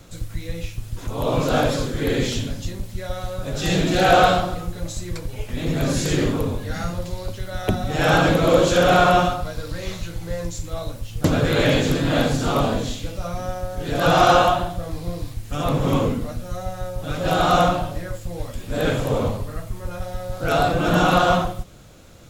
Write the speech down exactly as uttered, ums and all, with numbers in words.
Of creation. All types of creation. Achintya. Achintya. Inconceivable. Inconceivable. Jnana-gochara. Jnana-gochara. By the range of men's knowledge. By the range of men's knowledge. Yata. Yata. From whom? From whom? Ata. Ata. Therefore. Therefore. Brahmana. Brahmana.